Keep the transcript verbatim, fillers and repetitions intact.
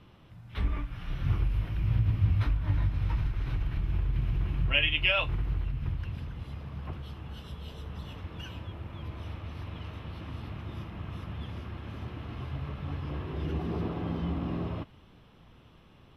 Ready to go.